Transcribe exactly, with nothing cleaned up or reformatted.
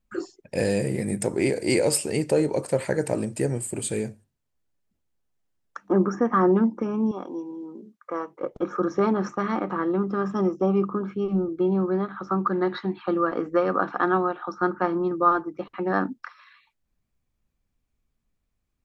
آه يعني طب ايه ايه اصلا ايه طيب اكتر حاجة اتعلمتيها من الفروسية؟ بصي اتعلمت يعني يعني ك- الفروسية نفسها اتعلمت مثلا ازاي بيكون في بيني وبين الحصان كونكشن حلوة، ازاي ابقى في انا والحصان فاهمين بعض. دي حاجة